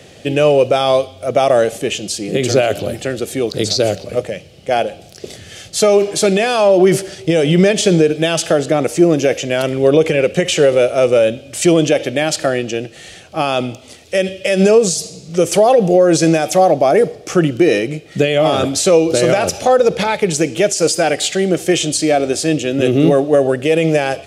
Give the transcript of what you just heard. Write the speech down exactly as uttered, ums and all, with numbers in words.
to know about, about our efficiency in, exactly. terms of, in terms of fuel consumption. Exactly. Okay, got it. So, so now we've, you know, you mentioned that NASCAR's gone to fuel injection now, and we're looking at a picture of a, of a fuel-injected NASCAR engine. Um, and, and those, the throttle bores in that throttle body are pretty big. They are. Um, so, they so that's are. part of the package that gets us that extreme efficiency out of this engine, that mm-hmm. where, where we're getting that,